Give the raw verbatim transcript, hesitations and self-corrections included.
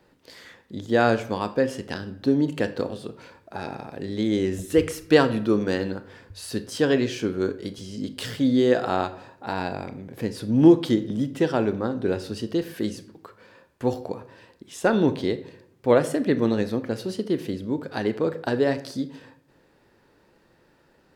Il y a je me rappelle, c'était en deux mille quatorze, heu, les experts du domaine se tiraient les cheveux et dis et criaient à à enfin, se moquaient littéralement de la société Facebook. Pourquoi? Ils s'en moquaient pour la simple et bonne raison que la société Facebook, à l'époque, avait acquis